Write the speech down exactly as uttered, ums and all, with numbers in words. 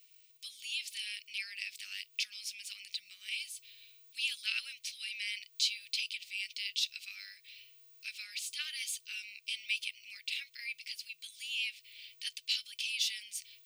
believe the narrative that journalism is on the demise, we allow employment to take advantage of our of our status um, and make it more temporary because we believe that the publications